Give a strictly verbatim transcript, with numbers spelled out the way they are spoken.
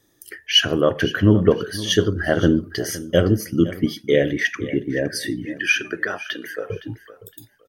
Charlotte Knobloch ist Schirmherrin des Ernst-Ludwig-Ehrlich-Studienwerks für jüdische Begabtenförderung.